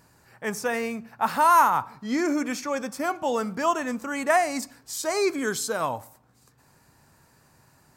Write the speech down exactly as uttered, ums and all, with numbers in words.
and saying, aha, you who destroy the temple and build it in three days, save yourself.